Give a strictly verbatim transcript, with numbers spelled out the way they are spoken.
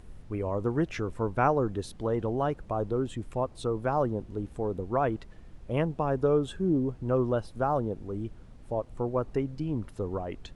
We are the richer for valor displayed alike by those who fought so valiantly for the right, and by those who, no less valiantly, fought for what they deemed the right.